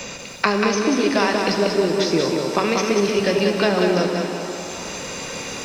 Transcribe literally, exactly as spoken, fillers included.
El més complicat és la producció, fa més significatiu cada un dels